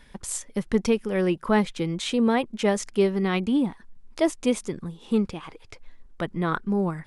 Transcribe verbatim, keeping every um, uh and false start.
If particularly questioned, she might just give an idea, just distantly hint at it, but not more.